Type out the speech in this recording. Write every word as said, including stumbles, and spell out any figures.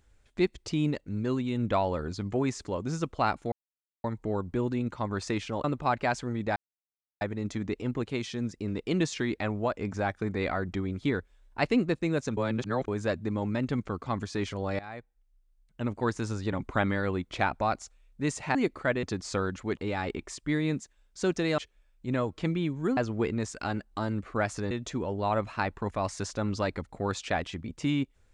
fifteen million dollars. VoiceFlow. This is a platform for building conversational. On the podcast, we're going to be diving into the implications in the industry and what exactly they are doing here. I think the thing that's important is that the momentum for conversational A I, and of course, this is, you know, primarily chatbots, this has a accredited surge with A I experience. So today, you know, can be really as witness an unprecedented to a lot of high profile systems like, of course, ChatGPT,